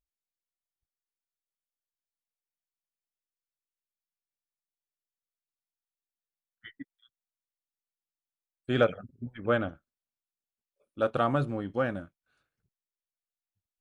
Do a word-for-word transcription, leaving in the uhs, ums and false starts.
Sí, la trama es muy buena. La trama es muy buena.